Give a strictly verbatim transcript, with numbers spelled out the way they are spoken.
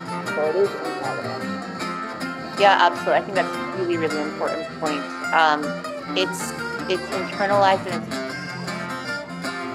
So it is internal. Yeah, absolutely. I think that's a really, really important point. Um, it's it's internalized and it's